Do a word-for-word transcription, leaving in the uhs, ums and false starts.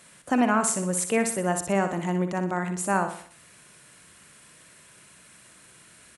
Clement Austin was scarcely less pale than Henry Dunbar himself.